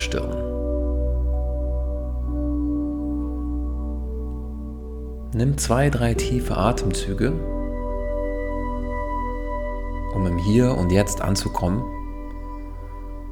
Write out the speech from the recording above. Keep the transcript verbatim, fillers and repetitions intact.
Stirn. Nimm zwei, drei tiefe Atemzüge, um im Hier und Jetzt anzukommen